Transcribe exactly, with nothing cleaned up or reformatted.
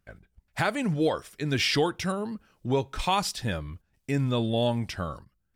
Having Worf in the short term will cost him in the long term.